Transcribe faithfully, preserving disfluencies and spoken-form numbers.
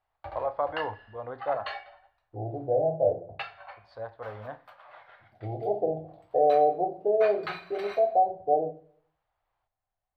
Fala, Fábio. Boa noite, cara. Tudo bem, rapaz? Tudo certo por aí, né? Tudo ok. É, você, você me contar uma história.